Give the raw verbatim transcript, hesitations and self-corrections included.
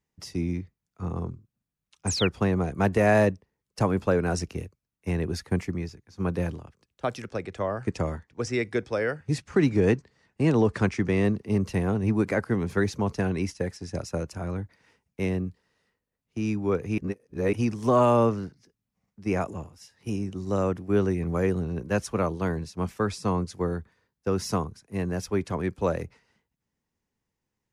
to, um, I started playing my, my dad taught me to play when I was a kid, and it was country music. So my dad loved. Taught you to play guitar? Guitar. Was he a good player? He's pretty good. He had a little country band in town. He would, I grew up in a very small town in East Texas outside of Tyler, and he would, he, he loved the Outlaws. He loved Willie and Waylon, and that's what I learned. So my first songs were those songs, and that's what he taught me to play.